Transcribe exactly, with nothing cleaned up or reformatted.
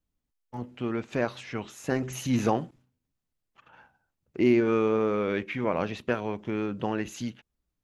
compte le faire sur cinq six ans. Et, euh, et puis voilà, j'espère que dans les six,